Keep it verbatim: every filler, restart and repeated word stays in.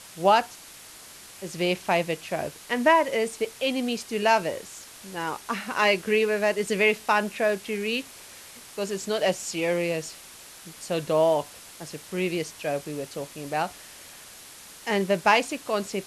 what is their favorite trope, and that is the enemies to lovers. Now, I agree with that. It's a very fun trope to read because it's not as serious, it's so dark as the previous trope we were talking about. And the basic concept